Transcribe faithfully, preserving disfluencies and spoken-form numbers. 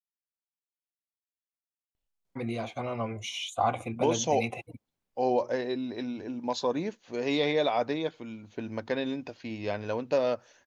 اعمل ايه عشان انا مش عارف البلد بص، هو دنيتها ايه؟ هو ال- ال- المصاريف هي هي العادية في ال- في المكان اللي انت فيه. يعني لو انت